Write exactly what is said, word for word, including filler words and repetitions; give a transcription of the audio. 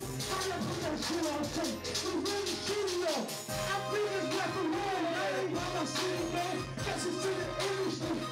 I bring this rap from home, I ain't by my city, man. That's just to the industry.